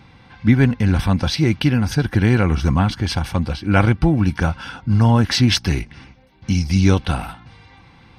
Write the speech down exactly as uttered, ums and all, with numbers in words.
Viven en la fantasía y quieren hacer creer a los demás que esa fantasía... La república no existe, idiota.